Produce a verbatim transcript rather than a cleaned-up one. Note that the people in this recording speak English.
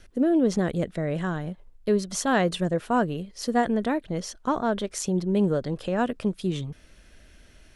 The moon was not yet very high. It was besides rather foggy, so that in the darkness all objects seemed mingled in chaotic confusion.